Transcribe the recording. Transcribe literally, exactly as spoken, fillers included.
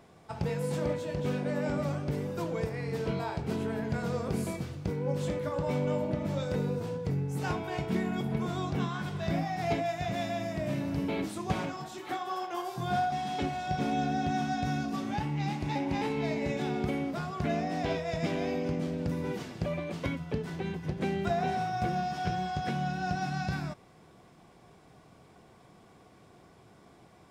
I best George and Janelle, the way you like the dress. Won't you come on over? Stop making a fool out of me. So why don't you come on over? Valerie, Valerie.